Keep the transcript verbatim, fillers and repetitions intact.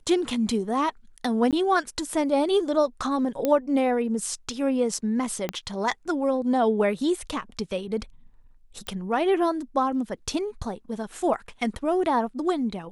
Jim can do that, and when he wants to send any little common, ordinary, mysterious message to let the world know where he's captivated, he can write it on the bottom of a tin plate with a fork and throw it out of the window.